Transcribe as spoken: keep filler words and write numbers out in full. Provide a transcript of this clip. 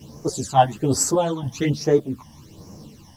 This is time it's going to swell and change shape and